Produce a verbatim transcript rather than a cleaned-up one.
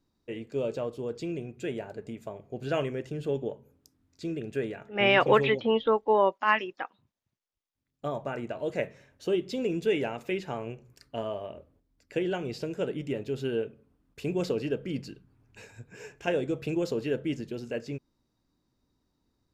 的一个叫做金陵坠崖的地方，我不知道你有没有听说过金陵坠崖？没有，我只听说过巴厘岛。哦，巴厘岛 ，OK。所以金陵坠崖非常呃，可以让你深刻的一点就是苹果手机的壁纸，它有一个苹果手机的壁纸就是在金。